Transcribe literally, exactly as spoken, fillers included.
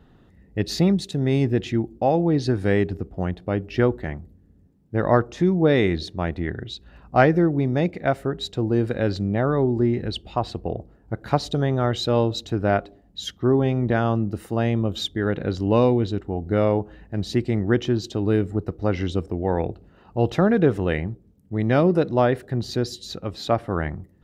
It seems to me that you always evade the point by joking. There are two ways, my dears. Either we make efforts to live as narrowly as possible, accustoming ourselves to that, screwing down the flame of spirit as low as it will go, and seeking riches to live with the pleasures of the world. Alternatively, we know that life consists of suffering.